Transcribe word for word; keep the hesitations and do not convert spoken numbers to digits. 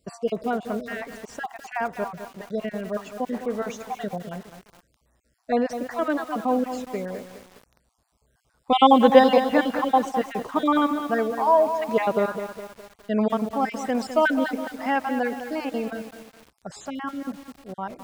This still comes from Acts, the second chapter, beginning in verse one through verse twenty-one. And it's the coming of the Holy Spirit. When on the day of Pentecost had come, they were all together in one place, and suddenly from heaven there came a sound like